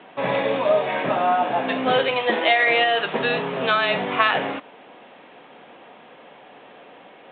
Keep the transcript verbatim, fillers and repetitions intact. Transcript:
The clothing in this area, the boots, knives, hats.